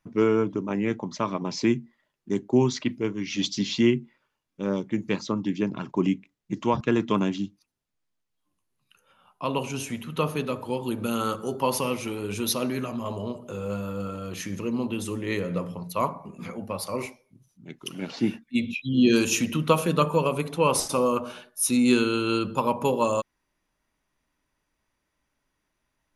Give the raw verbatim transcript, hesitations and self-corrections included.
peut de manière comme ça ramasser les causes qui peuvent justifier euh, qu'une personne devienne alcoolique. Et toi, quel est ton avis? Alors, je suis tout à fait d'accord. Et ben, au passage, je, je salue la maman. Euh, je suis vraiment désolé d'apprendre ça, au passage. Merci. Et puis, euh, je suis tout à fait d'accord avec toi. Ça, c'est euh, par rapport à